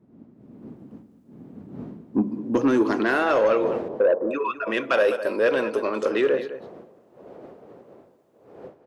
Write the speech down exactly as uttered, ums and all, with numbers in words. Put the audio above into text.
¿Vos no dibujas nada o algo creativo también para distender en tus momentos libres?